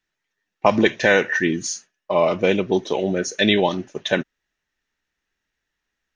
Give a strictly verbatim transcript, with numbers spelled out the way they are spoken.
Public territories are available to almost anyone for temporary.